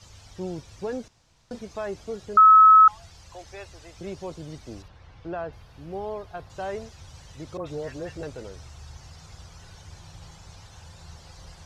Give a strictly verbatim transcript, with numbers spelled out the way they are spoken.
to twenty-five percent compared to the three forty D two, plus more uptime because you have less maintenance.